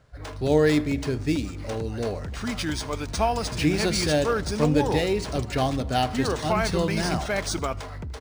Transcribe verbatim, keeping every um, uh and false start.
Glory be to thee, O Lord. Creatures are the tallest and Jesus heaviest said, birds in the world. From the days of John the Baptist until now. Here are five amazing facts about them.